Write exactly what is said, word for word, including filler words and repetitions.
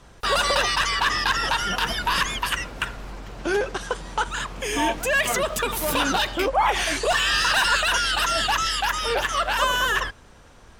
Dex, what the fuck?